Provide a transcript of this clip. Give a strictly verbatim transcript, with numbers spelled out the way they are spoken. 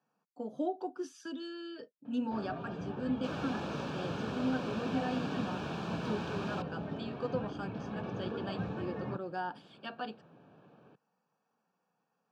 こう報告するにもやっぱり自分で管理して、自分がどのぐらい今の状況なのかっていうことも把握しなくちゃいけないっていうところが、やっぱり